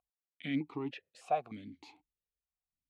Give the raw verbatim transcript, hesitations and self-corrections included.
Anchorage segment.